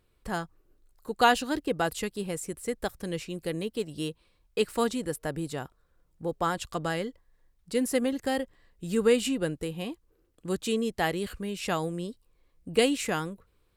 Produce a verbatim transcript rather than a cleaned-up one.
تھا کو کاشغر کے بادشاہ کی حیثیت سے تخت نشین کرنے کے لیے ایک فوجی دستہ بھیجا وہ پانچ قبائل جن سے مل کر یوئیژی بنتے ہیں وہ چینی تاریخ میں شاؤمی، گئی شانگ